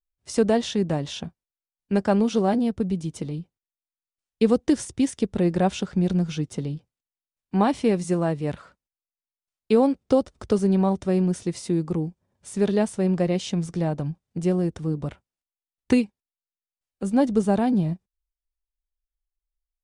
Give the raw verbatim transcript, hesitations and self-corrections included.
Все дальше и дальше. На кону желание победителей. И вот ты в списке проигравших мирных жителей. Мафия взяла верх. И он, тот, кто занимал твои мысли всю игру, сверля своим горящим взглядом, делает выбор. Ты. Знать бы заранее,